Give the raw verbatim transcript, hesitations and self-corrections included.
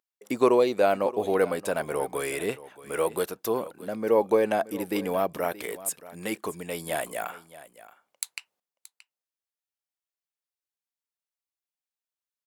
igũrũ wa ithano ũhũre maita na mĩrongo ĩrĩ, mĩrongo ĩtatũ na mĩrongo ĩna irĩ thĩinĩ wa brackets nĩ ikũmi na inyanya.